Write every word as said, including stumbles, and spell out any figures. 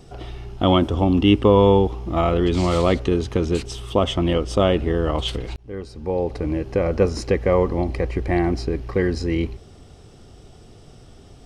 I went to Home Depot. Uh, the reason why I liked it is because it's flush on the outside here. I'll show you. There's the bolt, and it uh, doesn't stick out, it won't catch your pants. It clears the